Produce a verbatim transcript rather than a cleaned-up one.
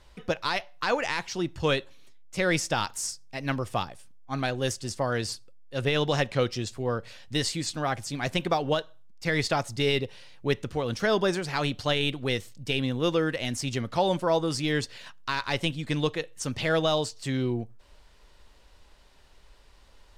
but I, I would actually put Terry Stotts at number five on my list as far as available head coaches for this Houston Rockets team. I think about what Terry Stotts did with the Portland Trailblazers, how he played with Damian Lillard and C J McCollum for all those years. I, I think you can look at some parallels to